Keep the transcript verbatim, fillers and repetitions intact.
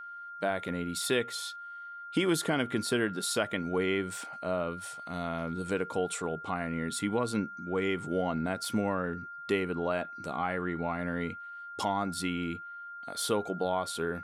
back in eighty-six. He was kind of considered the second wave of uh, the viticultural pioneers. He wasn't wave one. That's more David Lett, the Eyrie Winery, Ponzi, uh, Sokol Blosser.